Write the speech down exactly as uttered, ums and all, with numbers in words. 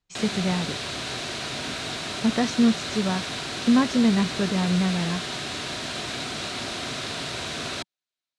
施設である。私の父は生真面目な人でありながら、